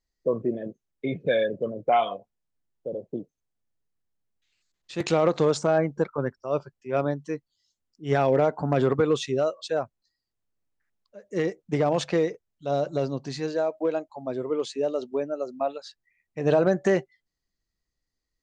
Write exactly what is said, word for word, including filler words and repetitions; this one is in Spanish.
continentes interconectados, pero sí. Sí, claro, todo está interconectado efectivamente y ahora con mayor velocidad. O sea, eh, digamos que la- las noticias ya vuelan con mayor velocidad, las buenas, las malas. Generalmente